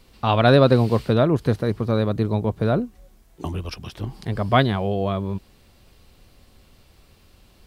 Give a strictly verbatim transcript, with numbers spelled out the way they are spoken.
¿Habrá debate con Cospedal? ¿Usted está dispuesto a debatir con Cospedal? Hombre, por supuesto. ¿En campaña o...? A...